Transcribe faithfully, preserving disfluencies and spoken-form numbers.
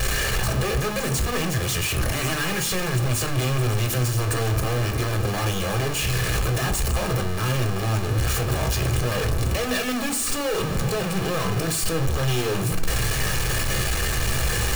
They, they've been a ton of injuries this year, and, and I understand there's been some games where the defense has looked really poor and they've given up a lot of yardage, but that's part of a nine and one football team. Right. And I mean, there's still, don't get me wrong, there's still plenty of